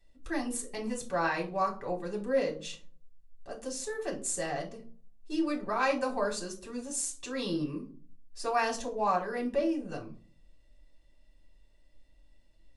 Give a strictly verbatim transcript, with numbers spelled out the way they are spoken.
The prince and his bride walked over the bridge, but the servant said he would ride the horses through the stream so as to water and bathe them.